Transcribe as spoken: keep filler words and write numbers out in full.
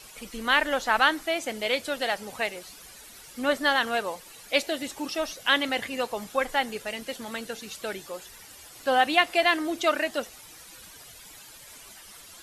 legitimar los avances en derechos de las mujeres. No es nada nuevo. Estos discursos han emergido con fuerza en diferentes momentos históricos. Todavía quedan muchos retos